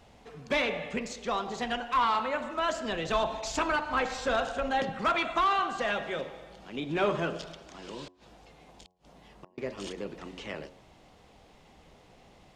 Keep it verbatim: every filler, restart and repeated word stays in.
Beg Prince John to send an army of mercenaries or summon up my serfs from their grubby farms to help you. I need no help, my lord. When they get hungry, they'll become careless.